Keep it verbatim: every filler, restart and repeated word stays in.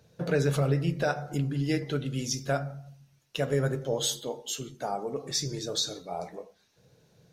Prese fra le dita il biglietto di visita che aveva deposto sul tavolo e si mise a osservarlo.